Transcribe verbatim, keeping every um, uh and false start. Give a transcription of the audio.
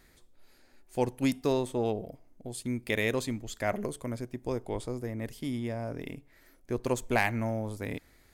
fortuitos o, o sin querer o sin buscarlos con ese tipo de cosas de energía, de, de otros planos, de